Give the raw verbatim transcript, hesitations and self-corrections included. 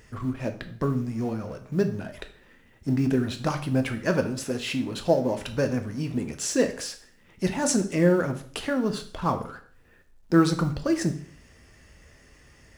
who had to burn the oil at midnight. Indeed, there is documentary evidence that she was hauled off to bed every evening at six. It has an air of careless power. There is a complacent